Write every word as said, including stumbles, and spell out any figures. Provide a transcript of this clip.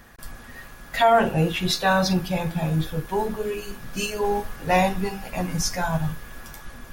Currently she stars in campaigns for Bulgari, Dior, Lanvin and Escada.